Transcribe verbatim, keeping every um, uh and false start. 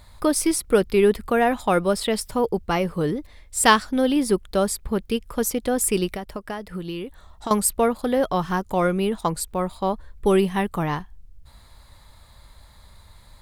ছফটস্কচিছ প্ৰতিৰোধ কৰাৰ সৰ্বশ্ৰেষ্ঠ উপায় হ'ল শ্বাসনলীযুক্ত স্ফটিকখচিত চিলিকা থকা ধূলিৰ সংস্পৰ্শলৈ অহা কৰ্মীৰ সংস্পৰ্শ পৰিহাৰ কৰা।